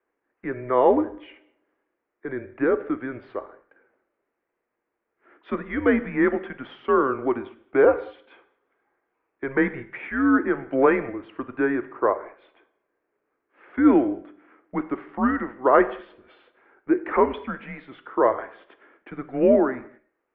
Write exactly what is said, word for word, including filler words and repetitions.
in knowledge and in depth of insight, so that you may be able to discern what is best and may be pure and blameless for the day of Christ, filled with the fruit of righteousness that comes through Jesus Christ to the glory